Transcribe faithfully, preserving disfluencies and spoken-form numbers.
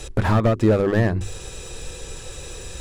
But how about the other man?